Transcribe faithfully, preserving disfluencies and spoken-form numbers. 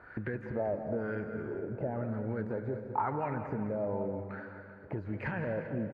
bits about the cabin in the woods. I just I wanted to know, because we kind of